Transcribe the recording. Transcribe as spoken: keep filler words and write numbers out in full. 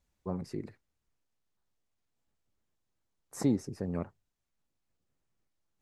Domicilio. Sí, sí, señor.